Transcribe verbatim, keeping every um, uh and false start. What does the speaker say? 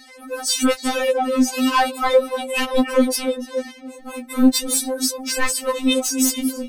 Strict dialogue is the high priority that we go to. I go to source and trustworthy and specific.